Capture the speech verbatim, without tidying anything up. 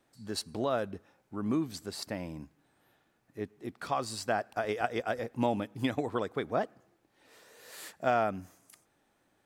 this blood removes the stain. It, it causes that a, a, a moment, you know, where we're like, wait, what? Um,